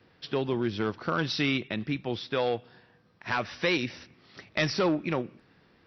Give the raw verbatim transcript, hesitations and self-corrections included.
still the reserve currency, and people still have faith. And so, you know,